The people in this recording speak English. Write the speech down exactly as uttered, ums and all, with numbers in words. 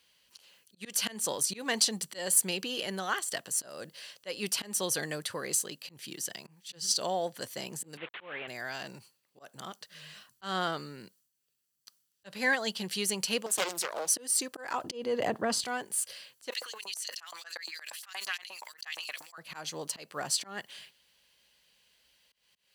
Utensils. You mentioned this maybe in the last episode, that utensils are notoriously confusing. Just all the things in the Victorian era and whatnot. Um, apparently confusing table settings are also super outdated at restaurants. Typically when you sit down, whether you're at a fine dining or dining at a more casual type restaurant,